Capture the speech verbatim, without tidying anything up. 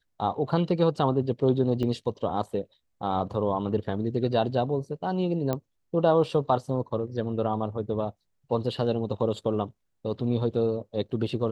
আহ ওখান থেকে হচ্ছে আমাদের যে প্রয়োজনীয় জিনিসপত্র আছে, আহ ধরো আমাদের ফ্যামিলি থেকে যার যা বলছে তা নিয়ে নিলাম। তো ওটা অবশ্য পার্সোনাল খরচ, যেমন ধরো আমার হয়তো বা পঞ্চাশ হাজারের মতো খরচ করলাম, তো তুমি হয়তো একটু বেশি